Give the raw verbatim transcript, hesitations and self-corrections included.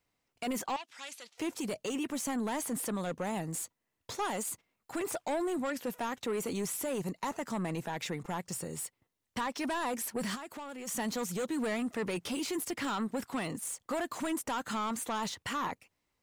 And is all priced at fifty to eighty percent less than similar brands. Plus, Quince only works with factories that use safe and ethical manufacturing practices. Pack your bags with high-quality essentials you'll be wearing for vacations to come with Quince. Go to quince.com slash pack